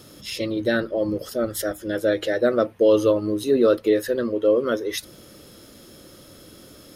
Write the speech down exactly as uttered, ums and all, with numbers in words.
شنیدن، آموختن، صرف نظر کردن و بازآموزی و یاد گرفتن مداوم از اشتباه.